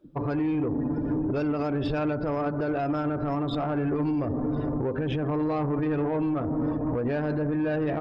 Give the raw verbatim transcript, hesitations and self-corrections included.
وخليله بلغ الرسالة وأدى الأمانة ونصح للأمة وكشف الله به الغمة وجاهد في الله